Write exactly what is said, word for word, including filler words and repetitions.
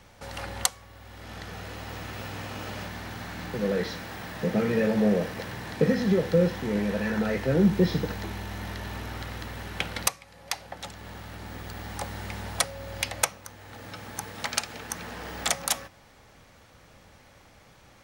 Release, if only there were more. If this is your first viewing of an anime film, this is the...